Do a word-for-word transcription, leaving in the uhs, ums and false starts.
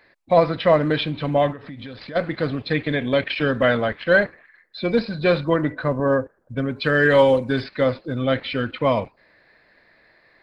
positron emission tomography just yet because we're taking it lecture by lecture. So this is just going to cover the material discussed in lecture twelve.